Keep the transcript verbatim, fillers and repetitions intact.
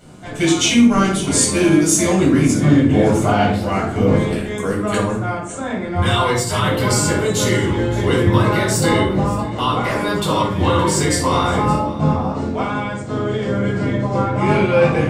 Because chew rhymes with stew, that's the only reason. More fact, rock hook, grape killer. Now it's time to sip and chew with Mike and Stu on F M Talk one oh six point five. Good.